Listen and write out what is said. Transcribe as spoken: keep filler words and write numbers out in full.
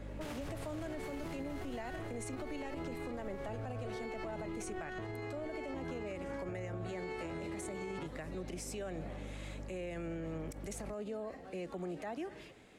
Y este fondo en el fondo tiene un pilar, tiene cinco pilares que es fundamental para que la gente pueda participar. Todo lo que tenga que ver con medio ambiente, escasez hídrica, nutrición, eh, desarrollo eh, comunitario,